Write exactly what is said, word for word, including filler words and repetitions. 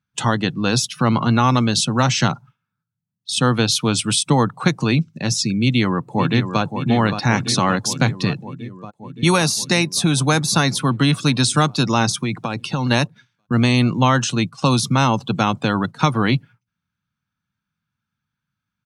target list from Anonymous Russia. Service was restored quickly, S C Media reported, but more attacks are expected. U S states whose websites were briefly disrupted last week by Killnet remain largely closed-mouthed about their recovery.